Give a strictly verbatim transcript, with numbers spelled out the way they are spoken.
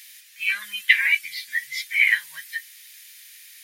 The only tribesmen spare what the